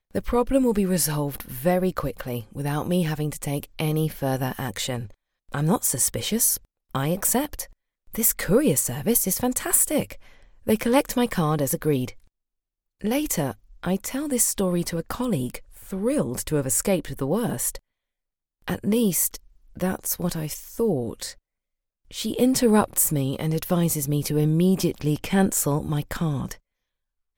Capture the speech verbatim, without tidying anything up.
The problem will be resolved very quickly without me having to take any further action. I'm not suspicious. I accept. This courier service is fantastic. They collect my card as agreed. Later, I tell this story to a colleague, thrilled to have escaped the worst. At least, that's what I thought. She interrupts me and advises me to immediately cancel my card.